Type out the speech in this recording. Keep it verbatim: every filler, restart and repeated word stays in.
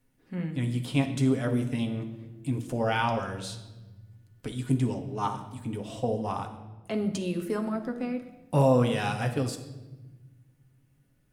Hmm. You know, you can't do everything in four hours, but you can do a lot. You can do a whole lot. And do you feel more prepared? Oh, yeah. I feel